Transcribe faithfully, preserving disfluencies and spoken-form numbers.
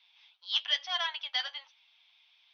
ఈ ప్రచారానికి తెరదించి